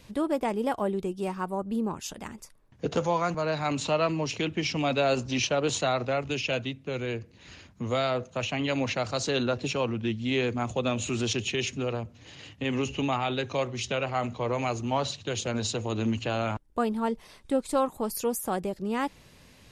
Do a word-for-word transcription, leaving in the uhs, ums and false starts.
دو به دلیل آلودگی هوا بیمار شدند. اتفاقا برای همسرم مشکل پیش اومده، از دیشب سردرد شدید داره و قشنگ مشخص علتش آلودگیه. من خودم سوزش چشم دارم. امروز تو محل کار بیشتر همکارام از ماسک داشتن استفاده میکردن. با این حال دکتر خسرو صادق‌نیت